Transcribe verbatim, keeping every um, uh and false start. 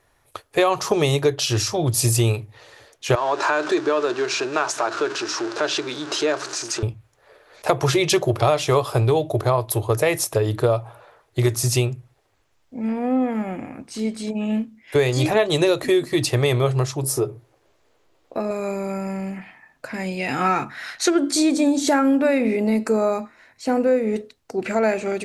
非常出名一个指数基金，然后它对标的就是纳斯达克指数，它是一个 E T F 基金，它不是一只股票，它是有很多股票组合在一起的一个一个基金。嗯，基金，对，你看看你那个 Q Q Q 前面有没有什么数字？呃，看一眼啊，是不是基金相对于那个相对于股票来说？